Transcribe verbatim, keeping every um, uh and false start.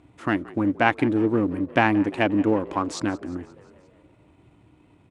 Frank went back into the room and banged the cabin door upon snapping it.